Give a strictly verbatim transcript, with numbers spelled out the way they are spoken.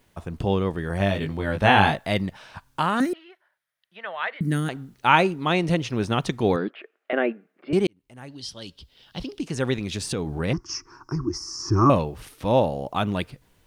and pull it over your head and wear that. And I, you know, I did not, I, my intention was not to gorge, and I did it. And I was like, I think because everything is just so rich, I was so full on like